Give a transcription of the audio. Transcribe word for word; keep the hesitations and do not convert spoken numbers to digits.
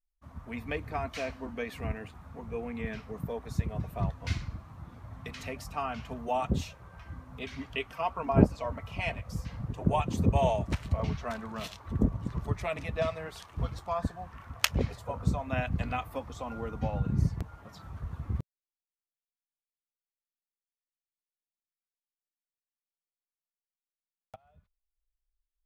We've made contact, we're base runners, we're going in, we're focusing on the foul pole. It takes time to watch. It, it compromises our mechanics to watch the ball while we're trying to run. So if we're trying to get down there as quick as possible, let's focus on that and not focus on where the ball is.